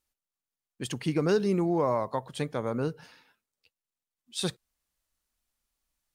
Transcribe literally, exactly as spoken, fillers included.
Hvis du kigger med lige nu, og godt kunne tænke dig at være med, så